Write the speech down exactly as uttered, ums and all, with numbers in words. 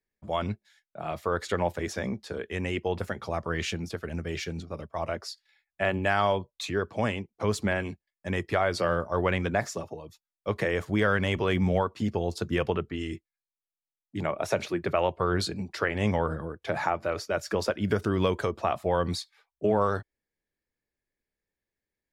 one uh, for external facing to enable different collaborations, different innovations with other products. And now, to your point, Postman and A P Is are are winning the next level of, okay, if we are enabling more people to be able to be, you know, essentially developers in training or or to have those that skill set either through low code platforms or